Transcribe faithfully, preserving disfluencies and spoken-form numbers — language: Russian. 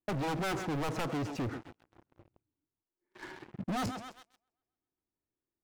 девятнадцатый-двадцатый стих. Есть